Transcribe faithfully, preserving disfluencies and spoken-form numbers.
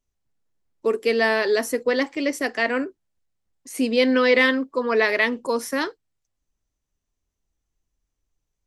porque la- las secuelas que le sacaron, si bien no eran como la gran cosa,